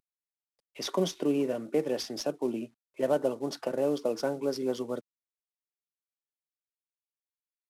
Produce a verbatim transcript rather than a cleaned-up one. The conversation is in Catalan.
És construïda amb pedra sense polir, llevat d'alguns carreus dels angles i les obertures.